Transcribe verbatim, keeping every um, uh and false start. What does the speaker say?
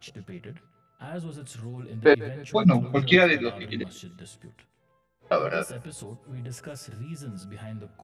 debated, as was its role in the Pero, eventual bueno, cualquiera de los que quiere. Masjid dispute. La verdad. In this episode, we discuss reasons behind the